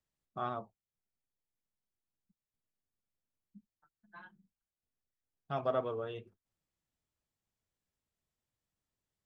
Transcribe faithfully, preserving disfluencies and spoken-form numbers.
हाँ हाँ, बराबर भाई।